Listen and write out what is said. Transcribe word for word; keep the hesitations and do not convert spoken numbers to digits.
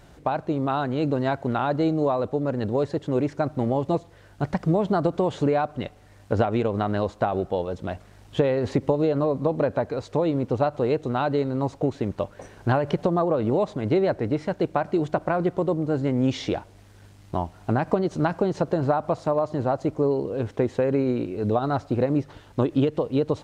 V partii má niekto nejakú nádejnú, ale pomerne dvojsečnú, riskantnú možnosť, no tak možno do toho šliapne za vyrovnaného stavu, povedzme. Že si povie, no dobre, tak stojí mi to za to, je to nádejné, no skúsim to. No ale keď to má urobiť v ôsmej, deviatej, desiatej partii, už tá pravdepodobnosť je nižšia. No a nakoniec, nakoniec sa ten zápas sa vlastne zaciklil v tej sérii dvanástich remíz. No je to, je to